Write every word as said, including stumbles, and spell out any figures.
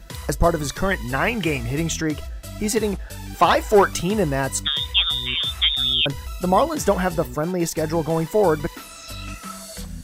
As part of his current nine-game hitting streak, he's hitting five fourteen, and that's... The Marlins don't have the friendliest schedule going forward, but